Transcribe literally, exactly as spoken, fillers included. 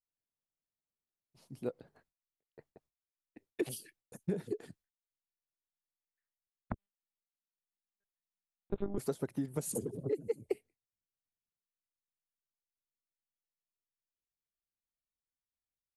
لا. في المستشفى كتير بس.